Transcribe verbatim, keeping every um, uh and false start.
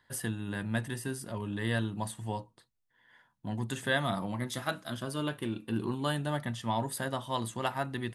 بس الماتريسز او اللي هي المصفوفات، ما كنتش فاهمها، وما كانش حد، انا مش عايز اقول لك ال- الاونلاين ده ما كانش معروف ساعتها خالص، ولا حد